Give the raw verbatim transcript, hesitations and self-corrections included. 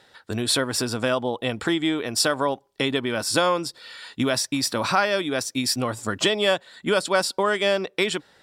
The new service is available in preview in several A W S zones: U S East Ohio, U S East North Virginia, U S West Oregon, Asia